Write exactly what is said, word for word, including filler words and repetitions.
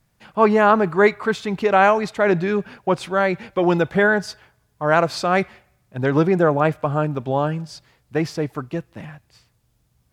Oh yeah, I'm a great Christian kid. I always try to do what's right. But when the parents are out of sight and they're living their life behind the blinds, they say, forget that.